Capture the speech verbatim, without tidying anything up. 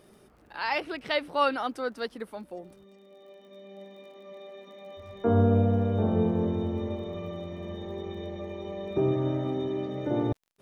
Eigenlijk geef gewoon een antwoord wat je ervan vond.